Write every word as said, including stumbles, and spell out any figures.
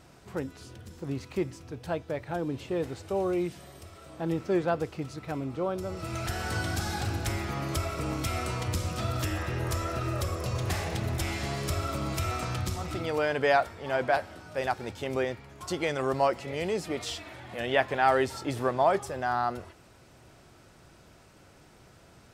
Prints for these kids to take back home and share the stories and enthuse other kids to come and join them. One thing you learn about, you know, about being up in the Kimberley, particularly in the remote communities, which, you know, Yakanarra is, is remote, and um,